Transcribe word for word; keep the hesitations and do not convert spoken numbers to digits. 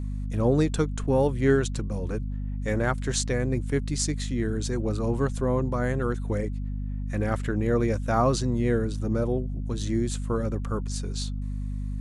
It only took twelve years to build it, and after standing fifty-six years it was overthrown by an earthquake, and after nearly a thousand years the metal was used for other purposes.